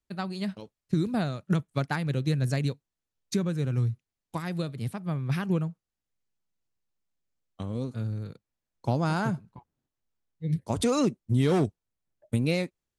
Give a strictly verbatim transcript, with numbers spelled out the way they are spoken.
Tao nghĩ nhá, thứ mà đập vào tai mày đầu tiên là giai điệu, chưa bao giờ là lời. Có ai vừa phải nhảy phát và hát luôn không? Ờ, ờ có mà. Có. Có chứ, nhiều. Mày nghe